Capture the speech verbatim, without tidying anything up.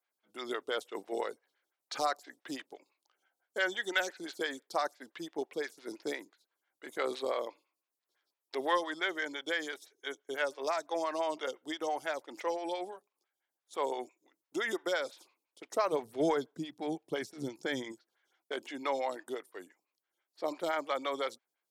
do their best to avoid toxic people. And you can actually say toxic people, places, and things, because uh, the world we live in today, is, it, it has a lot going on that we don't have control over. So do your best to try to avoid people, places, and things that you know aren't good for you. Sometimes I know that's